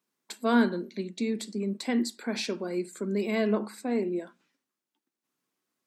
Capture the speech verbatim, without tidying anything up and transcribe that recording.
violently due to the intense pressure wave from the airlock failure.